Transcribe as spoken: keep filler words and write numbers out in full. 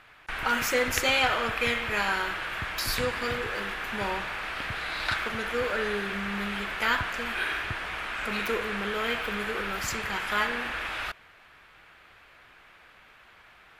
あ、先生أوكن را تشوفوا المو كمدو الميتاك كمدو الملوي كمدو الموسيقى